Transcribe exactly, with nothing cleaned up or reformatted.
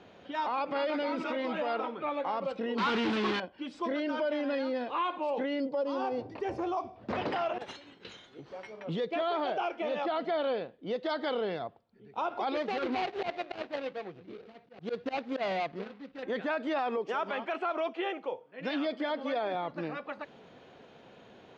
आप है ही नहीं स्क्रीन पर, आप स्क्रीन पर ही नहीं है, स्क्रीन पर ही नहीं है, स्क्रीन पर ही नहीं। जैसे लोग ये क्या है, ये क्या कह रहे हैं, ये क्या कर रहे हैं आप? आलोक शर्मा मुझे ये क्या किया है आपने? ये क्या किया आलोक? यहाँ बैंकर साहब रोकिए इनको। नहीं, ये क्या किया है आपने?